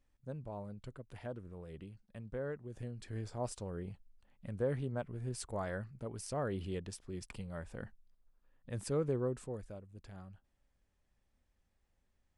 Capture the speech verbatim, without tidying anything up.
Then Balin took up the head of the lady, and bare it with him to his hostelry, and there he met with his squire, that was sorry he had displeased King Arthur. And so they rode forth out of the town.